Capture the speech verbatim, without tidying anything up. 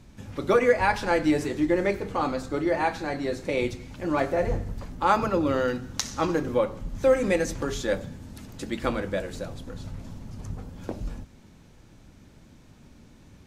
But go to your action ideas. If you're going to make the promise, go to your action ideas page and write that in. I'm going to learn, I'm going to devote thirty minutes per shift to becoming a better salesperson.